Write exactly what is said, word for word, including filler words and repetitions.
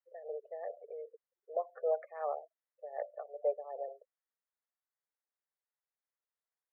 Standing church is Mokuakawa Church on the Big Island.